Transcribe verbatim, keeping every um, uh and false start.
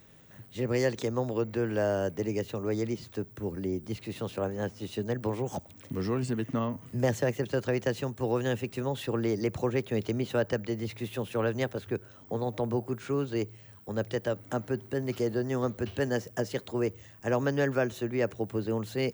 Gilles Brial, qui est membre de la délégation loyaliste pour les discussions sur l'avenir institutionnel. Bonjour. Bonjour Elisabeth Noir. Merci d'accepter notre invitation pour revenir effectivement sur les, les projets qui ont été mis sur la table des discussions sur l'avenir, parce qu'on entend beaucoup de choses et on a peut-être un, un peu de peine, les Calédoniens ont un peu de peine à, à s'y retrouver. Alors Manuel Valls, lui, a proposé, on le sait,